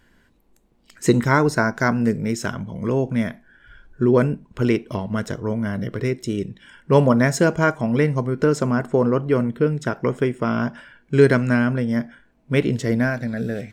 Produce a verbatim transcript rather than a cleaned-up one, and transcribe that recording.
สินค้าอุตสาหกรรมหนึ่งในสามของโลกเนี่ยล้วนผลิตออกมาจากโรงงานในประเทศจีนรวมหมดนะเสื้อผ้าของเล่นคอมพิวเตอร์สมาร์ทโฟนรถยนต์เครื่องจักรรถไฟฟ้าเรือดำน้ำอะไรเงี้ย made in China ทั้งนั้นเลย